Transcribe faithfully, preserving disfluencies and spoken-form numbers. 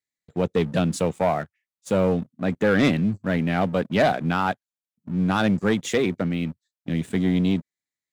what they've done so far. So like they're in right now, but yeah, not not in great shape. I mean, you know, you figure you need